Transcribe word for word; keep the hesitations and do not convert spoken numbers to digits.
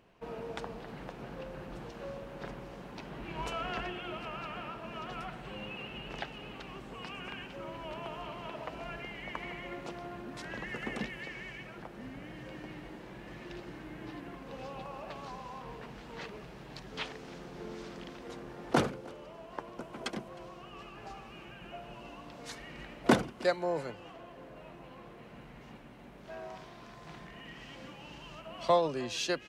Get moving. Holy shit.